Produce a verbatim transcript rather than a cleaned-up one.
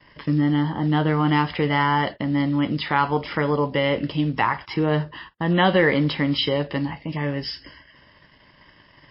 and then a, another one after that, and then went and traveled for a little bit and came back to a another internship. And I think I was